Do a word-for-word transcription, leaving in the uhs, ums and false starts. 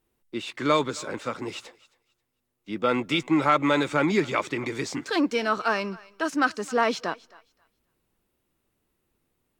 Ich glaube es einfach nicht. Die Banditen haben meine Familie auf dem Gewissen. Trink dir noch ein. Das macht es leichter.